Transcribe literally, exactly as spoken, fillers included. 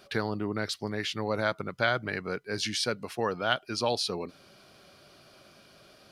tail into an explanation of what happened to Padme. But as you said before, that is also an